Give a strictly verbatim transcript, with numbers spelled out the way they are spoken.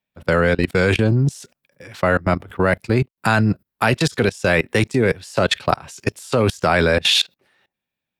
their early versions, if I remember correctly. And I just got to say, they do it with such class. It's so stylish.